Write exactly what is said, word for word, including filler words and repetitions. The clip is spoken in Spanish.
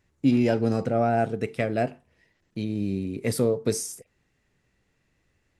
y alguna otra va a dar de qué hablar. Y eso, pues,